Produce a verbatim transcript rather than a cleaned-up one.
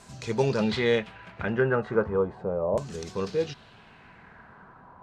개봉 당시에 안전장치가 되어 있어요. 네, 이걸 빼주